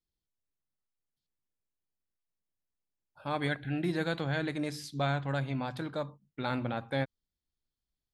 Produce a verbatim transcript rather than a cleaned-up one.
हाँ भैया, ठंडी जगह तो है लेकिन इस बार थोड़ा हिमाचल का प्लान बनाते हैं।